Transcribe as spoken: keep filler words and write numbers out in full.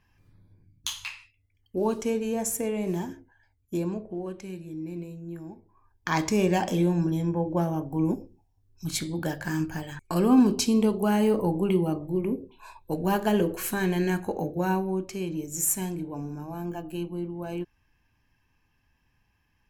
Wooteeri ya Serena y'emu ku wooteeri ennene ennyo ate era ey'omulembe ogwa waggulu mu kibuga Kampala. Olw'omutindo gwayo oguli waggulu ogwagala okufaananako ogwa wooteeri ezisangibwa mu mawanga g'ebweru wa